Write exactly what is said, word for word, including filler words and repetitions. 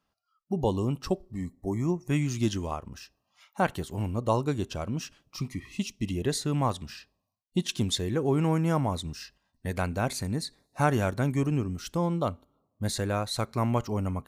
Bu balığın çok büyük boyu ve yüzgeci varmış. Herkes onunla dalga geçermiş çünkü hiçbir yere sığmazmış. Hiç kimseyle oyun oynayamazmış. Neden derseniz her yerden görünürmüş de ondan. Mesela saklambaç oynamak